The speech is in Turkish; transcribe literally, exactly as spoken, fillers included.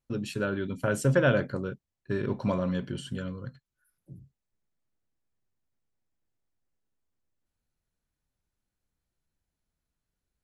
bir şeyler diyordun. Felsefeyle alakalı e, okumalar mı yapıyorsun genel olarak?